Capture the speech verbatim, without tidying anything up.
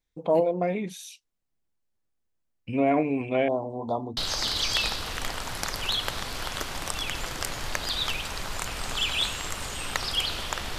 São Paulo é mais. Não é um, não é um lugar muito.